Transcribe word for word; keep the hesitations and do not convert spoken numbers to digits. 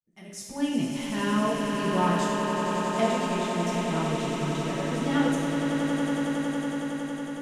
and explaining how we watch education and technology come together. Because now it's